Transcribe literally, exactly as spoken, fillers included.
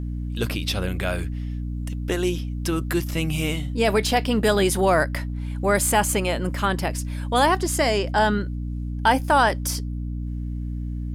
look at each other and go, did Billy do a good thing here? Yeah, we're checking Billy's work. We're assessing it in context. Well, I have to say, um, I thought